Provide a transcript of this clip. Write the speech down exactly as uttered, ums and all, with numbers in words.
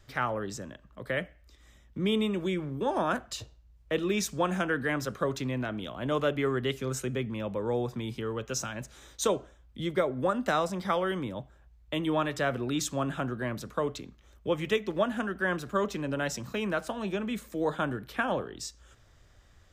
calories in it, okay? Meaning we want at least one hundred grams of protein in that meal. I know that'd be a ridiculously big meal, but roll with me here with the science. So you've got one thousand calorie meal, and you want it to have at least one hundred grams of protein. Well, if you take the one hundred grams of protein and they're nice and clean, that's only going to be four hundred calories.